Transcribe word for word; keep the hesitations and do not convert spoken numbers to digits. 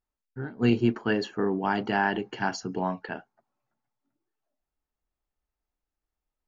Currently he plays for Wydad Casablanca.